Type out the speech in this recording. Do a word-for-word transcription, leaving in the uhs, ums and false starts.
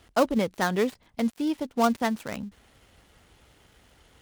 Open it, Sounders, and see if it wants answering.